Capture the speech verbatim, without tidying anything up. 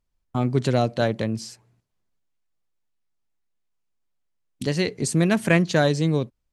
हाँ, गुजरात टाइटंस। जैसे इसमें ना फ्रेंचाइजिंग होती